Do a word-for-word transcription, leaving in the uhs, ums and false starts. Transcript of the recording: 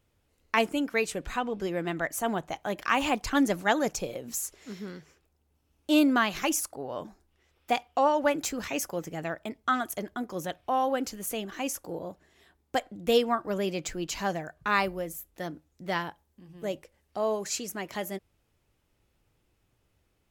I think Rach would probably remember it somewhat that, like, I had tons of relatives mm-hmm. in my high school that all went to high school together, and aunts and uncles that all went to the same high school, but they weren't related to each other. I was the, the mm-hmm. like, oh, she's my cousin.